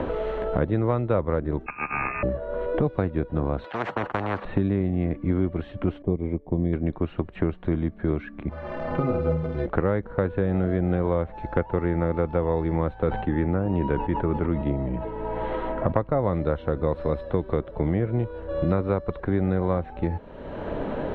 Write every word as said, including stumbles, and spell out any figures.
Один Ванда бродил. То пойдет на восточный конец селения и выбросит у сторожа кумирни кусок черствой лепешки, то на западный край к хозяину винной лавки, который иногда давал ему остатки вина, недопитого другими. А пока Ванда шагал с востока от кумирни на запад к винной лавке,